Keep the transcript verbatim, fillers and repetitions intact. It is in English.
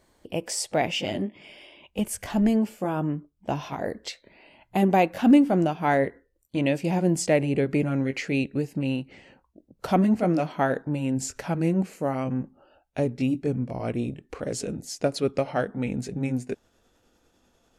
expression. It's coming from the heart. And by coming from the heart, you know, if you haven't studied or been on retreat with me, coming from the heart means coming from a deep embodied presence. That's what the heart means. It means that